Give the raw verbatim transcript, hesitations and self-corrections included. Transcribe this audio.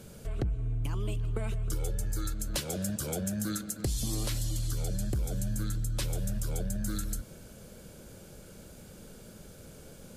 Yummy, bro. Yummy, yummy, yummy, yummy, yummy, yummy.